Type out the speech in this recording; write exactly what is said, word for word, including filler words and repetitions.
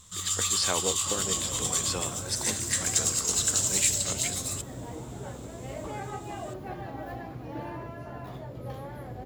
Expresses how well coordinated the boys are, as classified by the close correlation function.